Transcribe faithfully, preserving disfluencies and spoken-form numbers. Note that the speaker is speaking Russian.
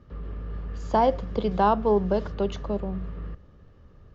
сайт три дабл бэк точка ру